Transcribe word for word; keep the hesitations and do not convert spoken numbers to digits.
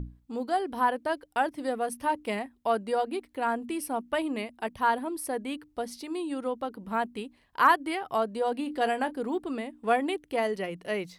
मुगल भारतक अर्थव्यवस्थाकेँ औद्योगिक क्रान्तिसँ पहिने अठारहम सदीक पश्चिमी यूरोपक भाँति आद्य औद्योगीकरणक रूपमे वर्णित कयल जाइत अछि।